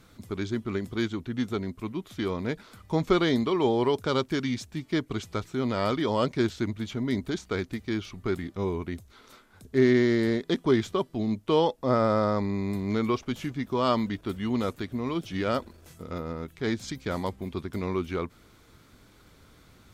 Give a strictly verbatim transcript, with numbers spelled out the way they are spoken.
per esempio le imprese utilizzano in produzione, conferendo loro caratteristiche prestazionali o anche semplicemente estetiche superiori. E, e questo appunto um, nello specifico ambito di una tecnologia uh, che si chiama appunto tecnologia